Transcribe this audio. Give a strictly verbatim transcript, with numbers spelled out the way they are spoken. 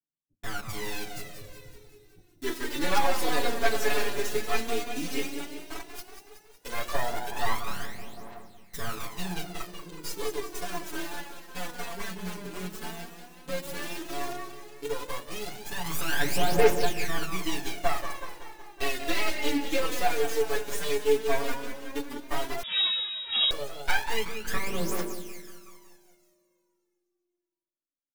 And then I also had a, like I said, I had a mixtape I made D J, and I called it The Dark. So I was like, mm, slow the soundtrack, you know, I tried that second on D J Big Pop. And that and Ghetto Silence was like the same thing called I think Conor